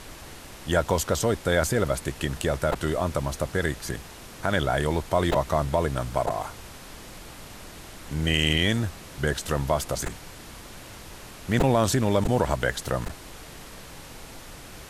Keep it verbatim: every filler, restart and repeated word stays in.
Ja koska soittaja selvästikin kieltäytyi antamasta periksi, hänellä ei ollut paljoakaan valinnanvaraa. Niin, Bäckström vastasi. Minulla on sinulle murha, Bäckström.